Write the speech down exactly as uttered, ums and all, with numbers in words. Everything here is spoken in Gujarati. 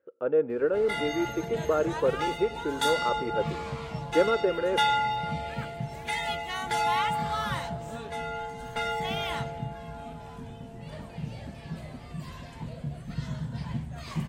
અને નિર્ણય જેવી ટિકિટ બારી પરની હિટ ફિલ્મો આપી હતી, જેમાં તેમણે